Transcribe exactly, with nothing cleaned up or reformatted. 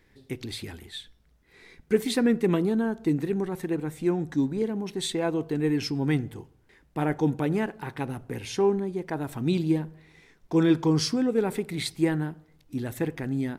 eclesiales. Precisamente mañana tendremos la celebración que hubiéramos deseado tener en su momento, para acompañar a cada persona y a cada familia con el consuelo de la fe cristiana y la cercanía